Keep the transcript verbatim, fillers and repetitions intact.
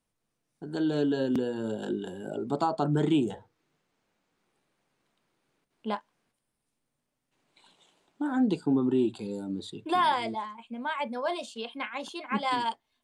ال- ال- ال- ال- البطاطا البرية. لا ما عندكم أمريكا يا مسكين. لا لا احنا ما عندنا ولا شيء، احنا عايشين على